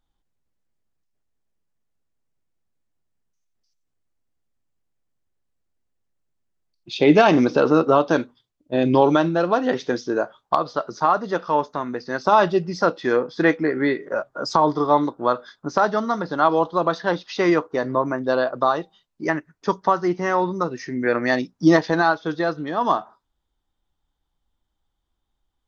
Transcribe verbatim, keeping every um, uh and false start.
Şeyde aynı mesela zaten e, Normanler var ya işte mesela abi sa- sadece kaostan besleniyor. Sadece dis atıyor. Sürekli bir e, saldırganlık var. Sadece ondan besleniyor. Abi ortada başka hiçbir şey yok yani Normanlere dair. Yani çok fazla yeteneği olduğunu da düşünmüyorum. Yani yine fena söz yazmıyor ama